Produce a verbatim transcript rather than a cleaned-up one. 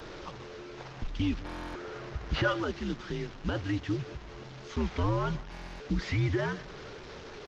كيف؟ ان شاء الله كله بخير. ما ادري شو سلطان وسيدة